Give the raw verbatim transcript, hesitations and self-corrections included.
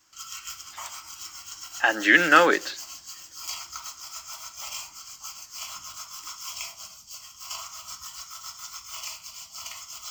And you know it.